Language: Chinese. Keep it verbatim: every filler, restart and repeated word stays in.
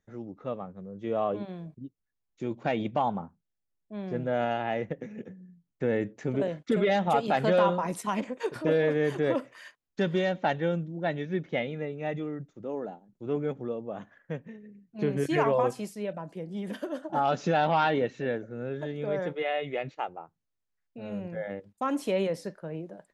十五克嘛，可能就要嗯一就快一磅嘛，真嗯，的还对，特别对，就这边好，就一颗大反正白菜。对对对，这边反正我感觉最便宜的应该就是土豆了，土豆跟胡萝卜，就嗯，是西兰花这种其实也蛮便宜的。啊，西兰花也是，可能是因为这对，边原产吧。嗯，嗯，对。番茄也是可以的。